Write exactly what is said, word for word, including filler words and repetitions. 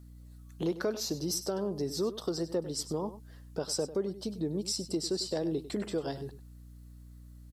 L'école se distingue des autres établissements par sa politique de mixité sociale et culturelle.